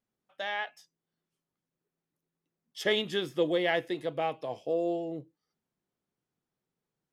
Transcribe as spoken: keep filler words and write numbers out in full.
that changes the way I think about the whole